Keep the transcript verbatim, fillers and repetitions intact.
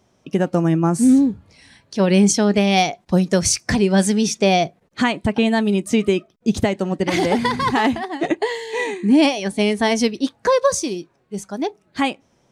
いけたと思います。うん、今日連勝でポイントをしっかり上積みして。はい、武井奈美についてい, いきたいと思ってるんで。はい。ね、予選最終日、いっかい走りですかね。はい。